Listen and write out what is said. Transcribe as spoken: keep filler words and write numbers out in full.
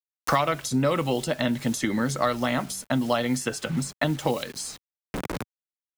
Products notable to end consumers are lamps and lighting systems and toys.